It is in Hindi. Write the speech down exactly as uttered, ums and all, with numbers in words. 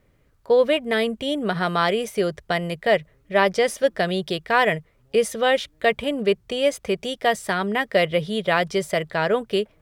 कोविड नाइनटीन महामारी से उत्पन्न कर राजस्व कमी के कारण इस वर्ष कठिन वित्तीय स्थिति का सामना कर रही राज्य सरकारों के